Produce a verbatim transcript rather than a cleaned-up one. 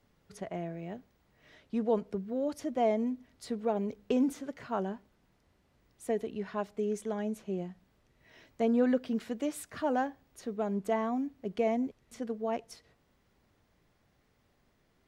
water area. You want the water then to run into the colour so that you have these lines here. Then you're looking for this colour to run down again to the white